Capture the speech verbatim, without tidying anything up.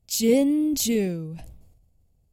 Jinju